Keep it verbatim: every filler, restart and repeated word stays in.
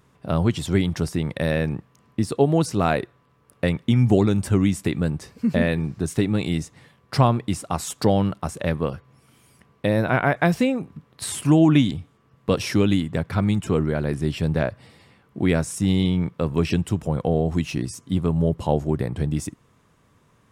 uh, which is very interesting. And it's almost like an involuntary statement. And the statement is, Trump is as strong as ever. And I, I think slowly but surely they're coming to a realization that we are seeing a version two point oh which is even more powerful than twenty